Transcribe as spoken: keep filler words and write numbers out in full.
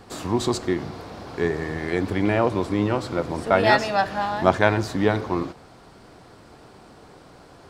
Los rusos que eh, en trineos, los niños en las montañas, subían y bajaban. Bajaban, subían con